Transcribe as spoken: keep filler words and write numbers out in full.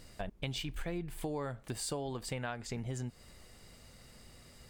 And she prayed for the soul of Saint Augustine, his